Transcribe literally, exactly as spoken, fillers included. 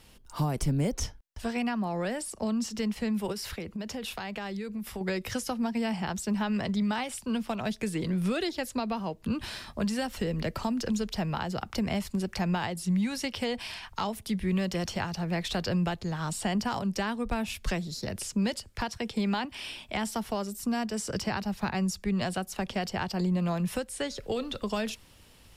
Heute mit Verena Morris und den Film Wo ist Fred? Mit Til Schweiger, Jürgen Vogel, Christoph Maria Herbst. Den haben die meisten von euch gesehen, würde ich jetzt mal behaupten. Und dieser Film, der kommt im September, also ab dem elften September als Musical auf die Bühne der Theaterwerkstatt im Bad Lars Center. Und darüber spreche ich jetzt mit Patrick Hehmann, erster Vorsitzender des Theatervereins Bühnenersatzverkehr Theaterlinie neunundvierzig und Rollstuhl